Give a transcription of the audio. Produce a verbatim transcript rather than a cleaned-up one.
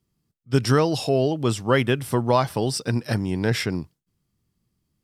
The drill hall was raided for rifles and ammunition.